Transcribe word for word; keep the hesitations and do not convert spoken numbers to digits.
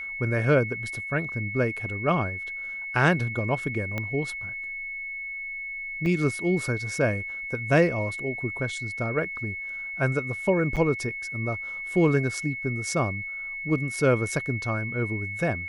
when they heard that Mister Franklin Blake had arrived, and had gone off again on horseback. Needless also to say that they asked awkward questions directly, and that the foreign politics and the falling asleep in the sun wouldn't serve a second time over with them.